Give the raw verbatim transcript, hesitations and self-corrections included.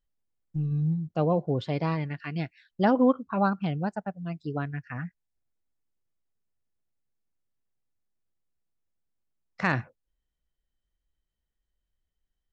อืมแต่ว่าโอ้โหใช้ได้เลยนะคะเนี่ยแล้วรู้วางแผนว่าจะไปประมาณกี่วันนะคะค่ะ